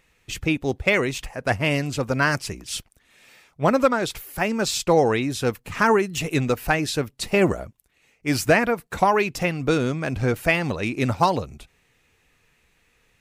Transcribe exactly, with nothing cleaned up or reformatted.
People perished at the hands of the Nazis. One of the most famous stories of courage in the face of terror is that of Corrie ten Boom and her family in Holland.